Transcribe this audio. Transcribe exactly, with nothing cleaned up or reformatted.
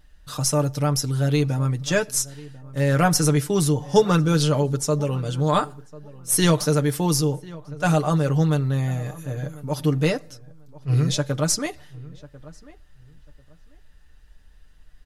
خسارة رامس الغريبة أمام الجيتس. رامس إذا بيفوزوا هم بيرجعوا بتصدروا المجموعة. سيهوكس إذا بيفوزوا انتهى الأمر، هم بأخذوا البيت بشكل رسمي.